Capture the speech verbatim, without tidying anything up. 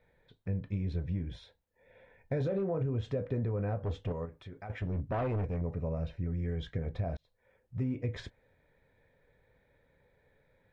and ease of use. As anyone who has stepped into an Apple store to actually buy anything over the last few years can attest, the ex